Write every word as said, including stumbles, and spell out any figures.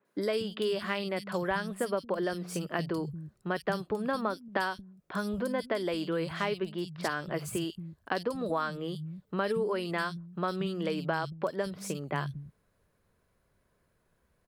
ꯂꯩꯒꯦ ꯍꯥꯏꯅ ꯊꯧꯔꯥꯡꯖꯕ ꯄꯣꯠꯂꯝꯁꯤꯡ ꯑꯗꯨ ꯃꯇꯝ ꯄꯨꯝꯅꯃꯛꯇ ꯐꯪꯗꯨꯅꯇ ꯂꯩꯔꯣꯏ ꯍꯥꯏꯕꯒꯤ ꯆꯥꯡ ꯑꯁꯤ ꯑꯗꯨꯝ ꯋꯥꯡꯏ, ꯃꯔꯨꯑꯣꯏꯅ ꯃꯃꯤꯡ ꯂꯩꯕ ꯄꯣꯠꯂꯝꯁꯤꯡꯗ꯫